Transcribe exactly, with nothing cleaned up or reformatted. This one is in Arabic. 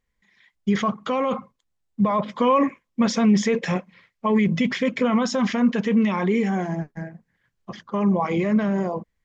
يفكرك بأفكار مثلا نسيتها، أو يديك فكرة مثلا فأنت تبني عليها أفكار معينة.